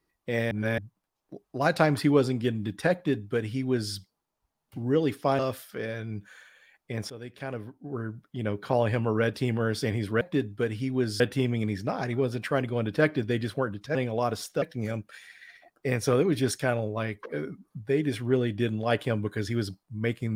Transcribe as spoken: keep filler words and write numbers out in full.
And then a lot of times he wasn't getting detected, but he was really fine enough. And, and so they kind of were, you know, calling him a red teamer, saying he's red, but he was red teaming and he's not. He wasn't trying to go undetected. They just weren't detecting a lot of stuff in him. And so it was just kind of like, uh, they just really didn't like him because he was making